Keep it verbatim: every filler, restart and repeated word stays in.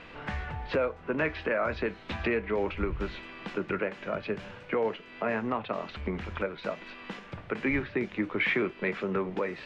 So the next day I said to dear George Lucas, the director, I said, George, I am not asking for close-ups, but do you think you could shoot me from the waist